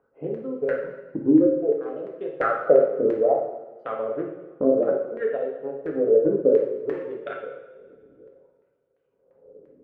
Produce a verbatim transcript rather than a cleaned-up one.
हिंदू धर्म जीवन के आनंद के साथ साथ परिवार, सामाजिक और राष्ट्रीय दायित्वों से निवेदन करते हुए देता है।